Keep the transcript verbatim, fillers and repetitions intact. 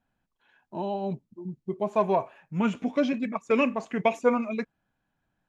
On ne peut pas savoir. Moi, je- pourquoi j'ai dit Barcelone? Parce que Barcelone,